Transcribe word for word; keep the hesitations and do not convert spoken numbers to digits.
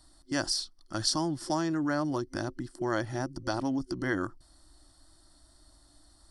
Yes, I saw him flying around like that before I had the battle with the bear.